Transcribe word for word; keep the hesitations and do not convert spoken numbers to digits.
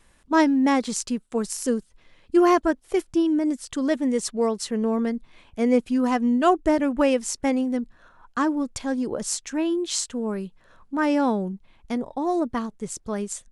My Majesty, forsooth! You have but fifteen minutes to live in this world, Sir Norman, and if you have no better way of spending them, I will tell you a strange story, my own, and all about this place.